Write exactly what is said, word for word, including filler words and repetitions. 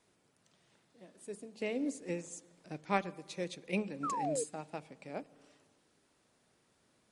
Yeah, so Saint James is a part of the Church of England in South Africa.